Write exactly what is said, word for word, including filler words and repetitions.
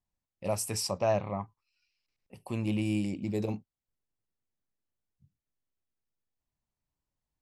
è la stessa terra e quindi li, li vedo.